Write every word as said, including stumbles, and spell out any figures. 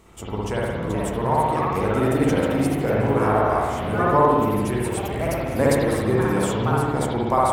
Questo concetto di James Konofsky è la direttrice artistica del nuovo Arabash, nel ricordo di Vincenzo Spezia, l'ex presidente di Assonmusica, scomparso